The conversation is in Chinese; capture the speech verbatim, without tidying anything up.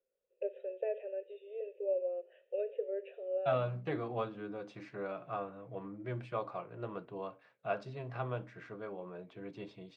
的存在才能继续运作吗？我们岂不是成了嗯，这个我觉得其实，嗯，我们并不需要考虑那么多，啊，毕竟他们只是为我们就是进行一些